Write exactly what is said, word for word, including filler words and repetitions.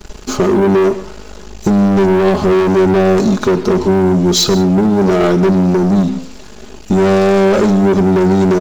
فإن الله وملائكته يصلون على النبي يا أيها الذين